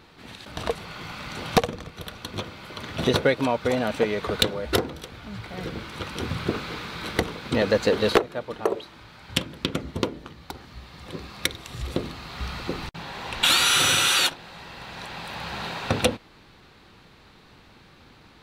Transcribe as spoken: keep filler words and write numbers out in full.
Just break them all free and I'll show you a quicker way. Okay. Yeah, that's it. Just a couple times.